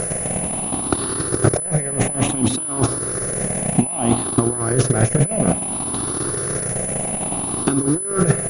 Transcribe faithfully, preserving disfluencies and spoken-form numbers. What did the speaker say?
It refers to himself like a wise master builder. And the word